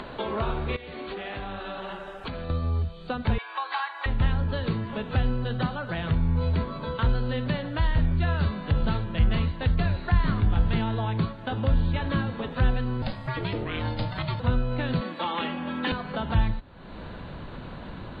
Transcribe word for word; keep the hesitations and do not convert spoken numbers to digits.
Rocking chair. Some people like the houses with fences all around. Others live in mansions and some they need to go round. But me, I like the bush, you know, with rabbits running round. Pumpkin vine out the back.